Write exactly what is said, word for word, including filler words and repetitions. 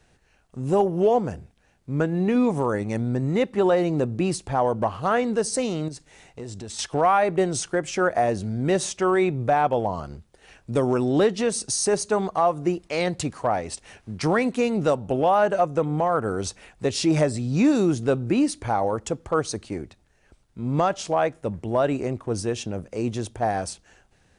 The woman maneuvering and manipulating the beast power behind the scenes is described in Scripture as Mystery Babylon, the religious system of the Antichrist, drinking the blood of the martyrs that she has used the beast power to persecute. Much like the bloody Inquisition of ages past,